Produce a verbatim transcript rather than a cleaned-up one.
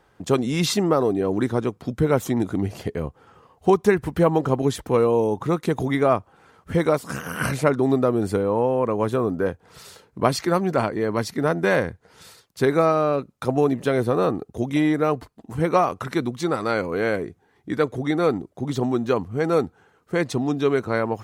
전 이십만 원이요. 우리 가족 뷔페 갈 수 있는 금액이에요. 호텔 뷔페 한번 가보고 싶어요. 그렇게 고기가 회가 살살 녹는다면서요. 라고 하셨는데 맛있긴 합니다. 예, 맛있긴 한데 제가 가본 입장에서는 고기랑 회가 그렇게 녹진 않아요. 예, 일단 고기는 고기 전문점, 회는 회 전문점에 가야만